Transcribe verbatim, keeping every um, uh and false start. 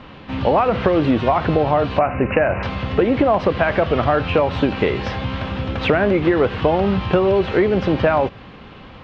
A lot of pros use lockable hard plastic chests, but you can also pack up in a hard shell suitcase. Surround your gear with foam, pillows, or even some towels.